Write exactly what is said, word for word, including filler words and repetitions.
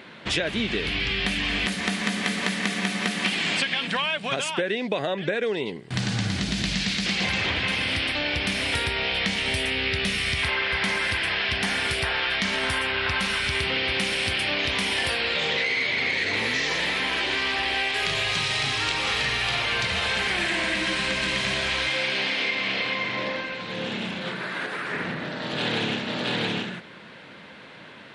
جدیده. پس بریم با هم برونیم.